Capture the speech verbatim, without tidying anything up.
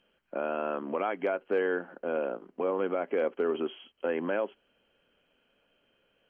Um, when I got there, uh, well, let me back up. There was a, a male